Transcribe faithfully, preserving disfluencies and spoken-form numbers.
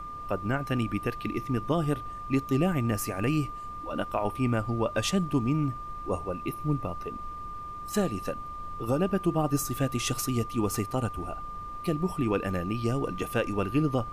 قد نعتني بترك الإثم الظاهر لاطلاع الناس عليه، ونقع فيما هو أشد منه وهو الإثم الباطن. ثالثا، غلبة بعض الصفات الشخصية وسيطرتها، كالبخل والأنانية والجفاء والغلظة